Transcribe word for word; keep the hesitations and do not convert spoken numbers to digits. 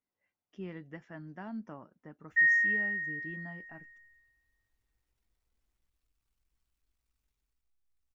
Kiel defendanto de profesiaj virinaj artistoj.